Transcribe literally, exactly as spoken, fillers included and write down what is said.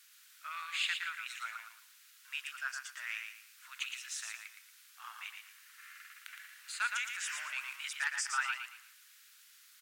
O Shepherd of Israel, meet with us today for Jesus' sake. Amen. Subject this morning is backsliding.